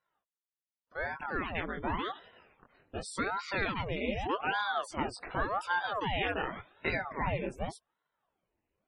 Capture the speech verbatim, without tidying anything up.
Alright, everybody. The Sincerity Mouse has come to the theater. How great is this?